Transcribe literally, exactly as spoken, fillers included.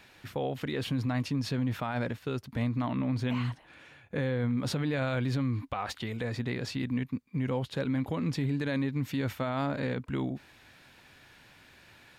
for, fordi jeg synes nitten syvoghalvfems er det fedeste bandnavn nogensinde. Ja, øhm, og så vil jeg ligesom bare stjæle deres idé og sige et nyt, nyt årstal. Men grunden til hele det der nitten fireogfyrre øh, blev